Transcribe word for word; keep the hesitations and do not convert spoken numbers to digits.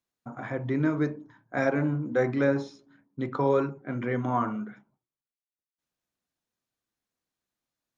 I had dinner with Aaron, Douglas, Nicole, and Raymond.